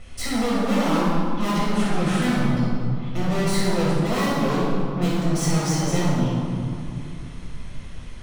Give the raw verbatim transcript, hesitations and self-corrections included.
To live well, have him for your friend, and those who live badly make themselves his enemy.